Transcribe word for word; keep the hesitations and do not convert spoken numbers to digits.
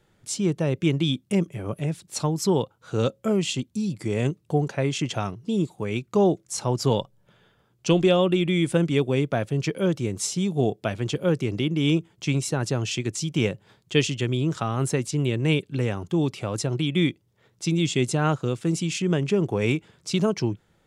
借贷便利 M L F 操作和二十亿元公开市场逆回购操作。中标利率分别为 百分之二点七五、百分之二点零零， 均下降十个基点。这是人民银行在今年内两度调降利率。经济学家和分析师们认为，其他主